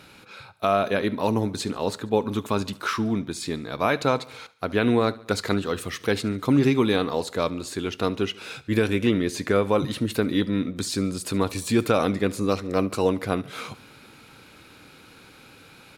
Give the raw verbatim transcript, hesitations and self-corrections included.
Äh, ja, eben auch noch ein bisschen ausgebaut und so quasi die Crew ein bisschen erweitert. Ab Januar, das kann ich euch versprechen, kommen die regulären Ausgaben des Tele-Stammtisch wieder regelmäßiger, weil ich mich dann eben ein bisschen systematisierter an die ganzen Sachen rantrauen kann.